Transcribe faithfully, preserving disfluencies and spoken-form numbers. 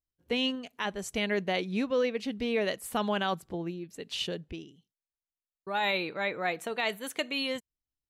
thing at the standard that you believe it should be or that someone else believes it should be. Right, right, right. So guys, this could be used